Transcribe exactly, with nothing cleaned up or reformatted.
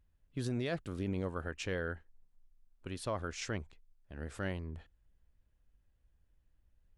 He was in the act of leaning over her chair, but he saw her shrink and refrained.